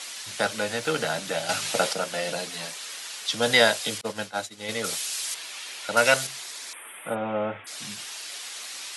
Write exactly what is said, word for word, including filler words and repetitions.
Perdanya itu udah ada peraturan daerahnya. Cuman ya implementasinya ini loh. Karena kan eh,